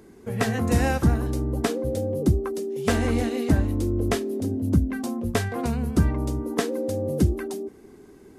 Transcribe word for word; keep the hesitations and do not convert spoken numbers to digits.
and ever. Yeah, yeah, yeah. Mm.